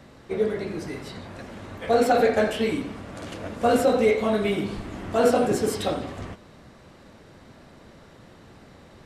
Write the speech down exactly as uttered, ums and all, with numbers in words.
Idiomatic usage. Pulse of a country, pulse of the economy, pulse of the system.